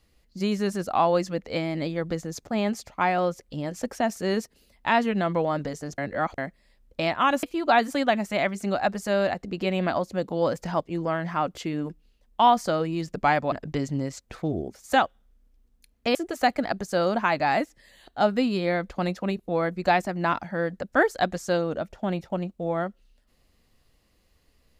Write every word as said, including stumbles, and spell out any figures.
Jesus is always within your business plans, trials, and successes as your number one business owner. And honestly, if you guys sleep, like I say every single episode at the beginning, my ultimate goal is to help you learn how to also use the Bible business tools. So this is the second episode, hi guys, of the year of twenty twenty-four. If you guys have not heard the first episode of twenty twenty-four,